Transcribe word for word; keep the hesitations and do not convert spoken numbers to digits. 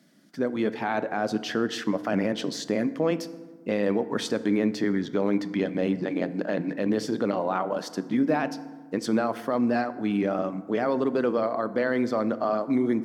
that we have had as a church from a financial standpoint. And what we're stepping into is going to be amazing. And, and, and this is going to allow us to do that. And so now from that, we um, we have a little bit of a, our bearings on uh, moving